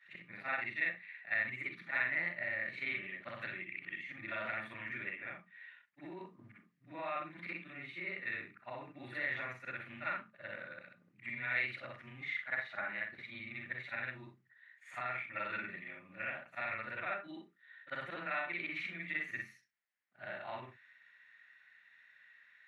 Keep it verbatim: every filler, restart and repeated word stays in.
Sadece e, bize iki tane e, şey veriyor, data veriyor. Düşün, bir data sonucu veriyor. Bu bu abi bu teknoloji e, Avrupa Uzay Ajansı tarafından e, dünyaya hiç atılmış kaç tane, yaklaşık yirmi yirmi beş tane bu S A R radarı deniyor bunlara. S A R radarı var. Bu datalar abi erişim ücretsiz. E, Avrupa